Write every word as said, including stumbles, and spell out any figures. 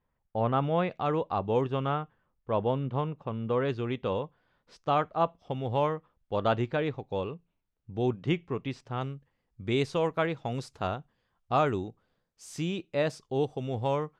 অনাময় আৰু আৱৰ্জনা প্ৰবন্ধন খণ্ডৰে জড়িত ষ্টাৰ্টআপসমূহৰ পদাধিকাৰীসকল, বৌদ্ধিক প্ৰতিষ্ঠান, বেচৰকাৰী সংস্থা আৰু চি এছ অ'সমূহৰ